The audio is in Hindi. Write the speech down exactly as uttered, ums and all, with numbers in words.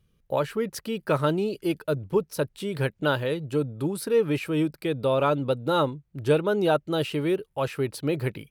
ऑशविट्ज़ की कहानी एक अद्भुत सच्ची घटना है जो दूसरे विश्व युद्ध के दौरान बदनाम जर्मन यातना शिविर ऑशविट्ज़ में घटी।